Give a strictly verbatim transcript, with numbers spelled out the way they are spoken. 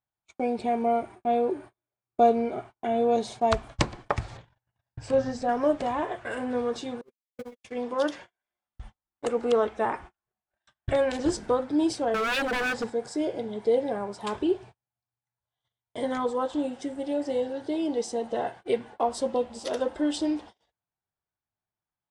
screen camera I button I O S five. So just download that, and then once you your screen board, it'll be like that. And this bugged me, so I really wanted to fix it, and I did, and I was happy. And I was watching YouTube videos the other day, and they said that it also bugged this other person.